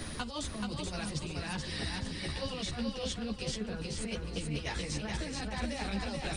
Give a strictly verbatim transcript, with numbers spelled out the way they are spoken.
con motivo de la festividad de Todos los Santos, lo que se traduce en viajes. A las tres de la tarde arranca la operación